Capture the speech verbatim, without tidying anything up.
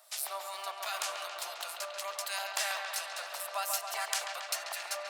Знову напевно наплутав, ти проти адепти. Так в пасі як батути.